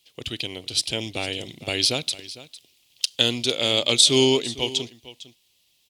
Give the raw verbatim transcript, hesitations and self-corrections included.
what we can understand by um, by that, and uh, also important